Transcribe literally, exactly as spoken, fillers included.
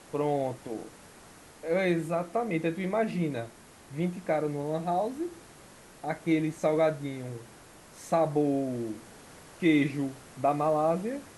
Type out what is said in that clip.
Pronto. É exatamente. Aí tu imagina, vinte caras no Lan House, aquele salgadinho sabor queijo da Malásia.